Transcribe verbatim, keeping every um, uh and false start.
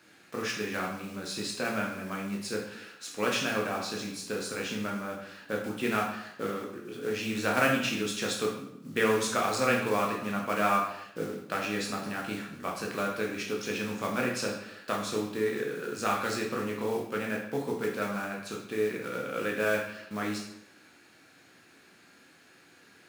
prošli žádným systémem, nemají nic společného, dá se říct, s režimem Putina. Žijí v zahraničí dost často. Běloruská Azarenková, teď mě napadá, ta žije snad nějakých dvacet let, když to přeženu v Americe. Tam jsou ty zákazy pro někoho úplně nepochopitelné, co ty lidé mají